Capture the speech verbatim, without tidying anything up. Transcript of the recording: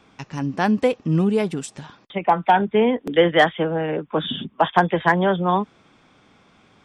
La cantante Nuria Yusta. Soy cantante desde hace pues bastantes años, ¿no?